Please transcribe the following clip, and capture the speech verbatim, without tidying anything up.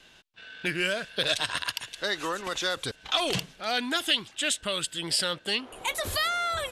Hey, Gordon, what you up to? Oh, uh, nothing. Just posting something. It's a phone!